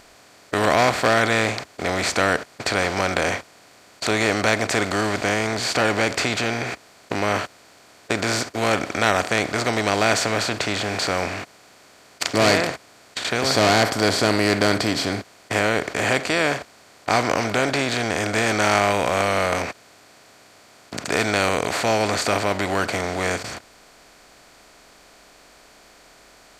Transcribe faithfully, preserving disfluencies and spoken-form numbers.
We were off Friday, and then we start today, Monday. So getting back into the groove of things. Started back teaching. My, I think this is, well, not I think, this is going to be my last semester teaching, so. Like, yeah, chilling. So after the summer, you're done teaching? Yeah, heck yeah. I'm, I'm done teaching, and then I'll, uh, in the fall and stuff, I'll be working with